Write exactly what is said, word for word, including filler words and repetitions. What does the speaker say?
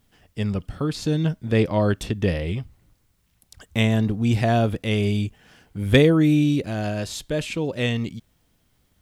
in the person they are today. And we have a very uh, special and